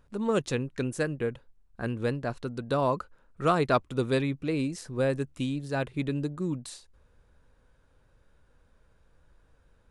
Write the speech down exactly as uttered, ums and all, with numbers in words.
The merchant consented, and went after the dog right up to the very place where the thieves had hidden the goods.